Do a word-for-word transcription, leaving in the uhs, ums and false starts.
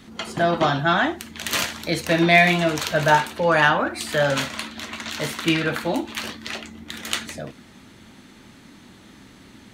Stove on high. It's been marinating about four hours, so it's beautiful. So